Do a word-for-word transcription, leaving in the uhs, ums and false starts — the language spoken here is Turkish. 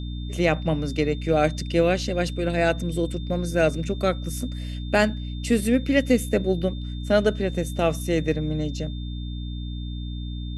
yapmamız gerekiyor artık. Yavaş yavaş böyle hayatımıza oturtmamız lazım. Çok haklısın. Ben çözümü pilateste buldum. Sana da pilates tavsiye ederim Mineciğim.